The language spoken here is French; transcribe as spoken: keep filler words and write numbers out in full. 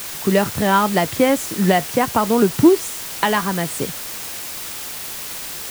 Couleur très rare de la pièce, la pierre, pardon, le pousse à la ramasser.